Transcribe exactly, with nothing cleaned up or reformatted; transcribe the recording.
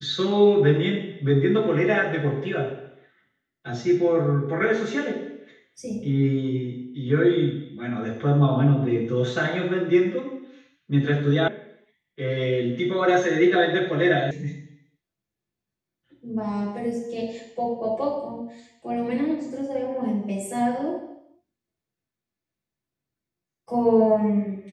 Empezó vendi- vendiendo poleras deportivas, así por, por redes sociales. Sí. Y, y hoy, bueno, después más o menos de dos años vendiendo, mientras estudiaba, eh, el tipo ahora se dedica a vender poleras. Va, pero es que poco a poco, por lo menos nosotros habíamos empezado con